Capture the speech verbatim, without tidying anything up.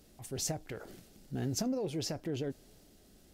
receptor. And some of those receptors are